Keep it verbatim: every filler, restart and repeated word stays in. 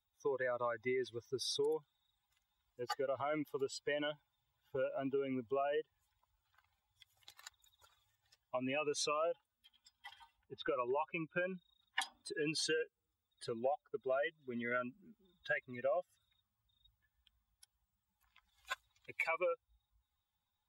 thought out ideas with this saw. It's got a home for the spanner for undoing the blade. On the other side, it's got a locking pin to insert to lock the blade when you're un taking it off. A cover